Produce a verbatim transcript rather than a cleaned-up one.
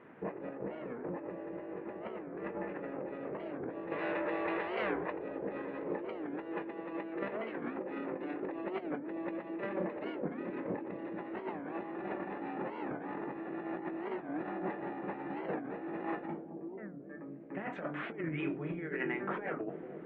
That's a pretty weird and incredible